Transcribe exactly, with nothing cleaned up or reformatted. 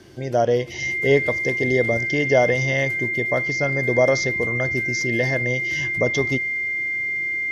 इदारे एक हफ्ते के लिए बंद किए जा रहे हैं क्योंकि पाकिस्तान में दोबारा से कोरोना की तीसरी लहर ने बच्चों की